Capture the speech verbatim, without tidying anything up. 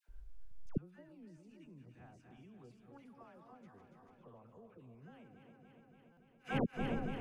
The venue's seating capacity was forty-five hundred, but on opening night...